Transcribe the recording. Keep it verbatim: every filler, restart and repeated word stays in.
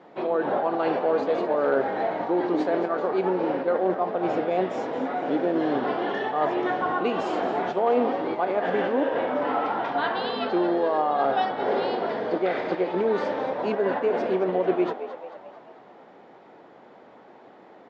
for online courses or go to seminars or even their own company's events, you can uh, please join my F B group to uh, to get to get news, even tips, even motivation.